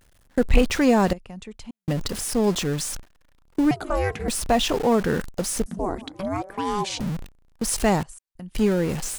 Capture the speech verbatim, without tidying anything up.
her patriotic entertainment of soldiers who required her special order of support and recreation was fast and furious.